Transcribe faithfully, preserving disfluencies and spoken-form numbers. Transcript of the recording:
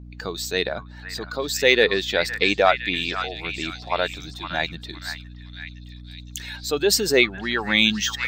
cos theta. So cos theta is just A dot B over the product of the two magnitudes. So this is a rearranged